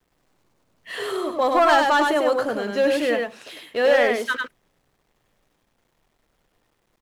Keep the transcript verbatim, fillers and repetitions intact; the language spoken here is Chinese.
我后来发现我可能就是有点像